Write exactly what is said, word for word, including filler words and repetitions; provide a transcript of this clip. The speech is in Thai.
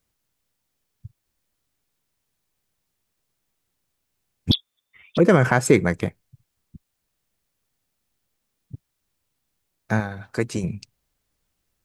เฮ้ยแต่มันคลาสสิกนะแกอ่าก็จริง